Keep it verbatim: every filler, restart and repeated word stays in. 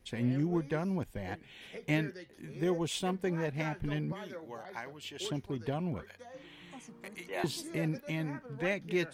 and you were done with that. And there was something that happened in me where I was just simply done with it. Is, and, and that gets